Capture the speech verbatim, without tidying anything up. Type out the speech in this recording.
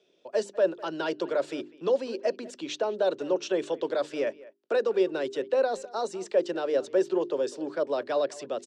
Aspen a Nightography. Nový epický štandard nočnej fotografie. Predobjednajte teraz a získajte naviac bezdrôtové slúchadlá Galaxy Buds